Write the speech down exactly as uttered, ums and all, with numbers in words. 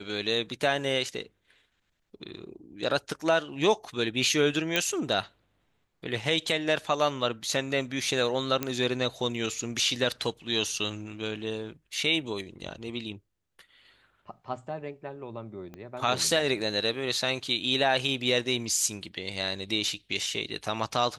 Böyle bir tane işte e, yaratıklar yok, böyle bir şey öldürmüyorsun da böyle heykeller falan var, senden büyük şeyler var, onların üzerine konuyorsun, bir şeyler topluyorsun, böyle şey bir oyun ya, ne bileyim. Pa- pastel renklerle olan bir oyundu ya. Ben de Pastel oynadım. renklenlere böyle sanki ilahi bir yerdeymişsin gibi, yani değişik bir şeydi. Tam hata